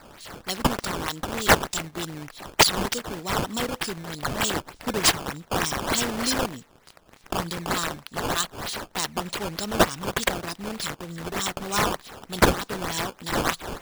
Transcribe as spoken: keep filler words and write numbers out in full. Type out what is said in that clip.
และวิธีการที่การบินใช้ก็คือว่าไม่ได้คืนเงินให้ผู้โดยสารแต่ให้เลื่อนวันเดินทางนะคะแต่บางคนก็ไม่สามารถที่จะรับเงื่อนไขตรงนี้ได้เพราะว่ามันช้าไปแล้วนะคะ